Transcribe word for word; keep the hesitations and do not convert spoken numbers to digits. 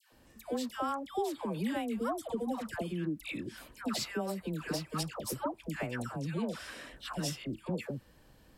こうした当初の未来では子供たちがいるっていう、幸せに暮らしましたとかみたいな感じの話を